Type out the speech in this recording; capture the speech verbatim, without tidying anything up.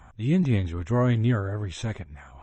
The Indians were drawing nearer every second now.